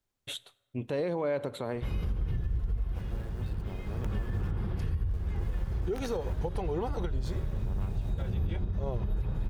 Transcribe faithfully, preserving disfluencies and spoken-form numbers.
قشطة. انت ايه هواياتك صحيح؟ 여기서 보통 얼마나 걸리지? 아직이요? 어.